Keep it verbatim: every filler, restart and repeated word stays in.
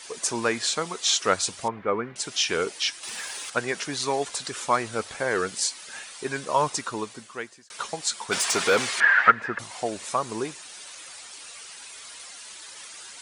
but to lay so much stress upon going to church, and yet resolved to defy her parents in an article of the greatest consequence to them and to the whole family.